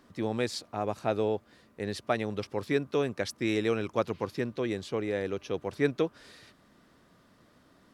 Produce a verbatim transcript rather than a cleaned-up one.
El último mes ha bajado en España un dos por ciento, en Castilla y León el cuatro por ciento y en Soria el ocho por ciento.